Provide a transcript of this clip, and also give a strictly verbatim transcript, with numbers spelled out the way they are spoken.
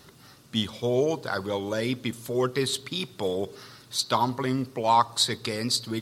Behold, I will lay before this people stumbling blocks against which